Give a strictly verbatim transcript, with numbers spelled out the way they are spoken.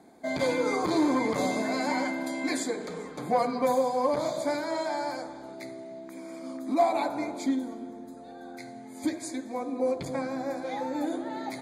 Ooh, listen, one more time. Lord, I need you. Fix it one more time.